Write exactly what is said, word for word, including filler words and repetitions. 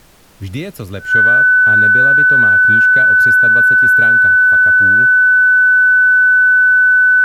Vždy je co zlepšovat a nebyla by to má knížka o tři sta dvaceti stránkách fuck-upů,